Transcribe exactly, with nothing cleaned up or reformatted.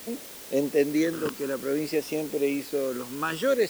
entendiendo que la provincia siempre hizo los mayores